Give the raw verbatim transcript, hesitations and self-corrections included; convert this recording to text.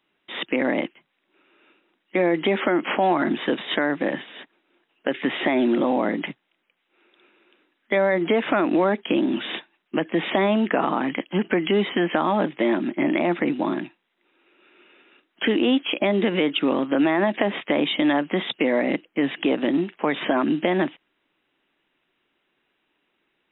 Spirit. There are different forms of service, but the same Lord. There are different workings, but the same God who produces all of them in everyone. To each individual, the manifestation of the Spirit is given for some benefit.